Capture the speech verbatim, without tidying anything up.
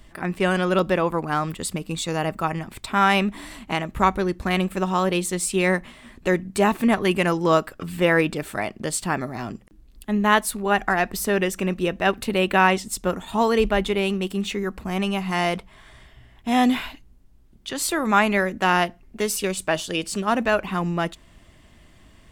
I'm feeling a little bit overwhelmed, just making sure that I've got enough time and I'm properly planning for the holidays this year. They're definitely going to look very different this time around. And that's what our episode is going to be about today, guys. It's about holiday budgeting, making sure you're planning ahead. And just a reminder that this year especially, it's not about how much